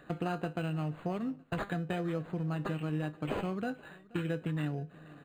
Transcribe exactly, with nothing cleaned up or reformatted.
La plata per anar al forn, escampeu-hi el formatge ratllat per sobre i gratineu-ho.